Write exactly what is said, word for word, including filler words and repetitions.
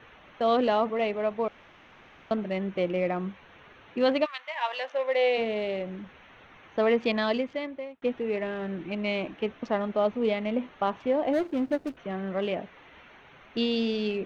todos lados por ahí para poder encontrar en Telegram. Y básicamente habla sobre, sobre cien adolescentes que estuvieron en el- que pasaron toda su vida en el espacio. Es de ciencia ficción en realidad. Y